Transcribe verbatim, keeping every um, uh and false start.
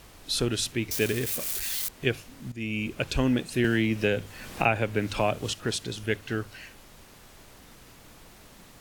so to speak, that if if the atonement theory that I have been taught was Christus Victor,